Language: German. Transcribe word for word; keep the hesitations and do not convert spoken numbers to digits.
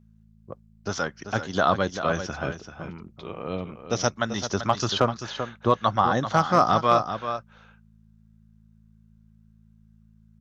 Das, das agile, agile Arbeitsweise, Arbeitsweise halt. Und, ähm, das hat man das nicht. Hat das, man macht nicht. Das, macht es schon dort nochmal einfacher, noch einfacher, aber, aber